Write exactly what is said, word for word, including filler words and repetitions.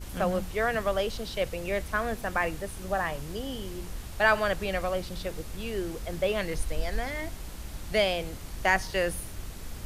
So if you're in a relationship and you're telling somebody this is what I need, but I want to be in a relationship with you, and they understand that, then that's just